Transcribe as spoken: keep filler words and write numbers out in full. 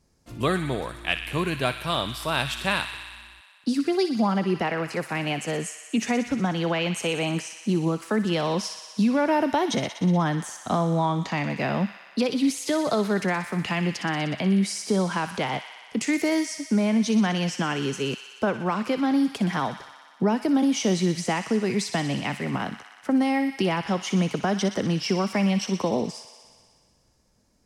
Learn more at coda.com slash tap. You really want to be better with your finances. You try to put money away in savings. You look for deals. You wrote out a budget once a long time ago. Yet you still overdraft from time to time and you still have debt. The truth is, managing money is not easy, but Rocket Money can help. Rocket Money shows you exactly what you're spending every month. From there, the app helps you make a budget that meets your financial goals.